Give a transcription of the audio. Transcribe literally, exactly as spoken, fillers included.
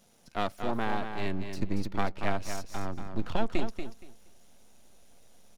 uh, format and to these podcasts. Um, we call it